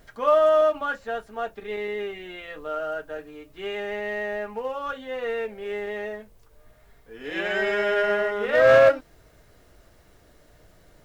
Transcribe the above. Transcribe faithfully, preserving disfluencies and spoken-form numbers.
Комася смотрела, да где мое имя?